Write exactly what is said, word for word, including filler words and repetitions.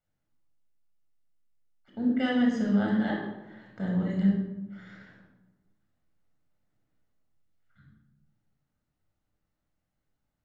Un cabezo baja, está bueno.